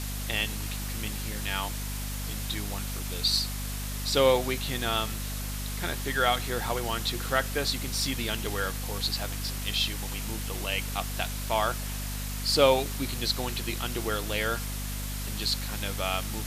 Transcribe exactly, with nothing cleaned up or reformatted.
and we can come in here now and do one for this. So we can um, kind of figure out here how we want to correct this. You can see the underwear, of course, is having some issue when we move the leg up that far. So we can just go into the underwear layer and just kind of uh, move